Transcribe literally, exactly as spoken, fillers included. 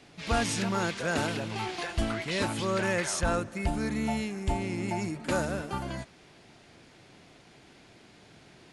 Πασμάτα και φορέσα ό,τι βρήκα.